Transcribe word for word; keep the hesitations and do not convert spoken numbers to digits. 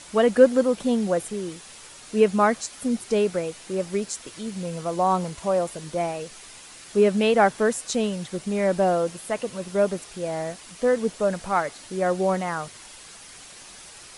What a good little king was he! We have marched since daybreak, we have reached the evening of a long and toilsome day. We have made our first change with Mirabeau, the second with Robespierre, the third with Bonaparte. We are worn out.